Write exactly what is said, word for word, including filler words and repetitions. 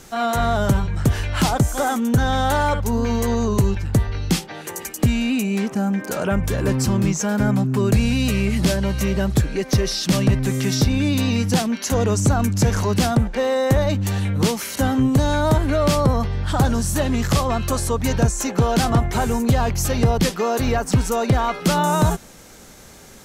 حقم نبود، دیدم دارم دل تو میزنم و بریدن و دیدم توی چشمای تو کشیدم تو رو سمت خودم. هی گفتم نرو، هنوز نمیخوام تو صبح یه دست سیگارم، هم پلوم یه عکس یادگاری از روزای اول.